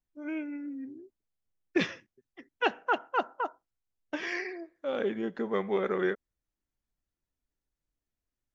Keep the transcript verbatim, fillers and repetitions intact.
Ay, Dios, que me muero, viejo.